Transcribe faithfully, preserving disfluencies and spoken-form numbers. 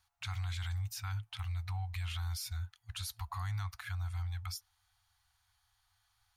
Czarne źrenice, czarne długie rzęsy, oczy spokojne, utkwione we mnie bez...